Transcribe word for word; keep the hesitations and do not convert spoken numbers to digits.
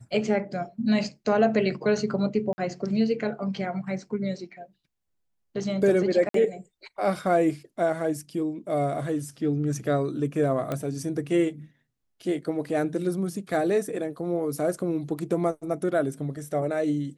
Exacto, no es toda la película así como tipo High School Musical, aunque amo High School Musical. Lo siento, Pero soy mira chica que Disney. a High, a High School, a High School Musical le quedaba. O sea, yo siento que, que como que antes los musicales eran como, ¿sabes? Como un poquito más naturales, como que estaban ahí